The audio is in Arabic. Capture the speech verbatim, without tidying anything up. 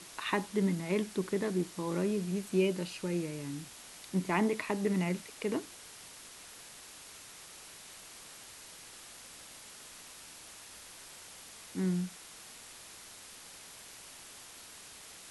حد من عيلته كده بيبقى قريب ليه زيادة شوية يعني. أنتِ عندِك حد من عيلتِك كده؟ إمم.